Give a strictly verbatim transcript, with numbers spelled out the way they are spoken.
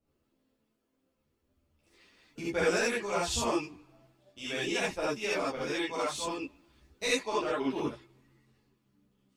Y perder el corazón y venir a esta tierra a perder el corazón es contracultura.